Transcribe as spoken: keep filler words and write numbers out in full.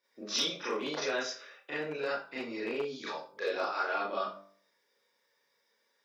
Ĝi troviĝas en la enirejo de la araba